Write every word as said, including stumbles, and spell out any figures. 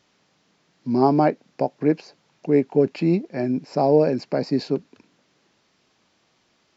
Marmite Pork Ribs Kuih Kochi and Sour and Spicy Soup